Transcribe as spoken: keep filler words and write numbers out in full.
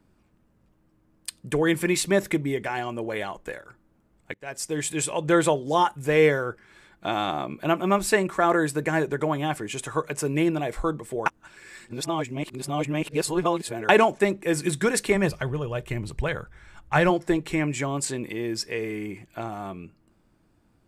Dorian Finney-Smith could be a guy on the way out there. Like that's there's there's there's a lot there, um, and I'm, I'm not saying Crowder is the guy that they're going after. It's just a, it's a name that I've heard before. And this knowledge making this knowledge making gets a little defender. I don't think as as good as Cam is. I really like Cam as a player. I don't think Cam Johnson is a um,